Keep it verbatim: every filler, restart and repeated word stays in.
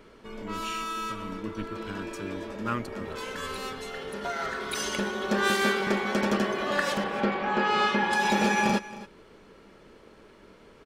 which um, would be prepared to mount a production like this.